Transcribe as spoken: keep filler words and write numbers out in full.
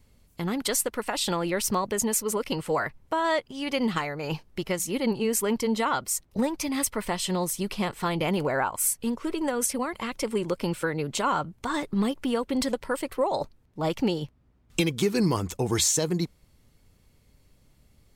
And I'm just the professional your small business was looking for. But you didn't hire me because you didn't use LinkedIn Jobs. LinkedIn has professionals you can't find anywhere else, including those who aren't actively looking for a new job, but might be open to the perfect role, like me. In a given month, over seventy